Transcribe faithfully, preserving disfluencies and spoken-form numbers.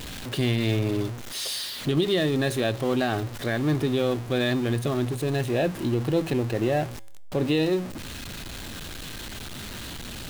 que yo me iría de una ciudad poblada. Realmente yo, por ejemplo, en este momento estoy en una ciudad y yo creo que lo que haría, porque